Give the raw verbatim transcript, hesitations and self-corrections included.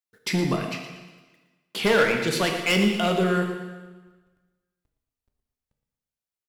too much. Carry, just like any other